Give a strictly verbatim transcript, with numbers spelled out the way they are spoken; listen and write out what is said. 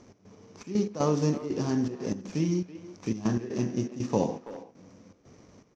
three thousand eight hundred three, three hundred eighty-four.